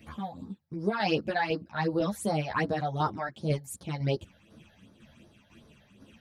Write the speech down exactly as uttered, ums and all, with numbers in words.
home. Right, but I, I will say, I bet a lot more kids can make